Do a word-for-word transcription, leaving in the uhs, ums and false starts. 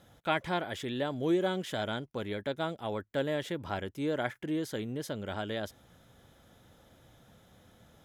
कांठार आशिल्ल्या मोइरांग शारांत पर्यटकांक आवडटलें अशें भारतीय राश्ट्रीय सैन्य संग्रहालय आसा.